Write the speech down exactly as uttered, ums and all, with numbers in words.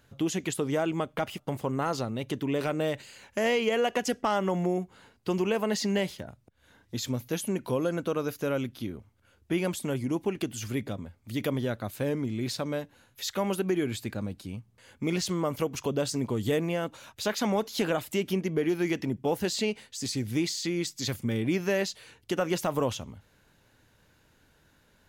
Τούσε και στο διάλειμμα κάποιοι τον φωνάζανε και του λέγανε «Hey, έλα κάτσε πάνω μου». Τον δουλεύανε συνέχεια. Οι συμμαθητές του Νικόλα είναι τώρα Δευτέρα Λυκείου. Πήγαμε στην Αργυρούπολη και τους βρήκαμε. Βγήκαμε για καφέ, μιλήσαμε. Φυσικά όμως δεν περιοριστήκαμε εκεί. Μίλησαμε με ανθρώπους κοντά στην οικογένεια. Ψάξαμε ό,τι είχε γραφτεί εκείνη την περίοδο για την υπόθεση, στις ειδήσεις, στις εφημερίδες και τα διασταυρώσαμε.